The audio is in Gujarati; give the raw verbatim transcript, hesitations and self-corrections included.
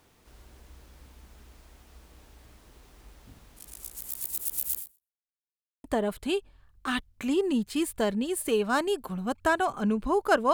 તરફથી આટલી નીચી સ્તરની સેવાની ગુણવત્તાનો અનુભવ કરવો